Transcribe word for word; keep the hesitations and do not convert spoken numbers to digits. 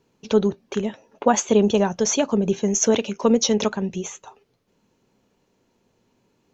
Molto duttile, può essere impiegato sia come difensore che come centrocampista.